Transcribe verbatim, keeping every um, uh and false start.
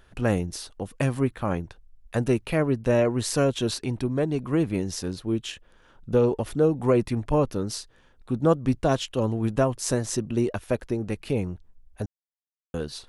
planes of every kind, and they carried their researches into many grievances which, though of no great importance, could not be touched on without sensibly affecting the king and others.